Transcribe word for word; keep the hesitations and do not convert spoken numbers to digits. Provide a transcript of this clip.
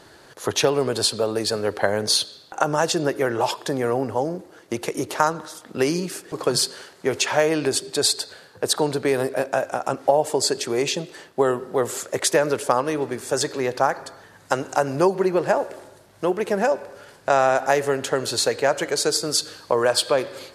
for children with disabilities and their parents. Imagine that you're locked in your own home. You can't leave because your child is just, it's going to be an, a, an awful situation where, where extended family will be physically attacked and, and nobody will help. Nobody can help, uh, either in terms of psychiatric assistance or respite.